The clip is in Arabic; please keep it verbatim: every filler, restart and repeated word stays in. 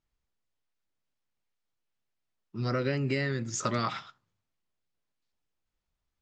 مهرجان جامد بصراحة.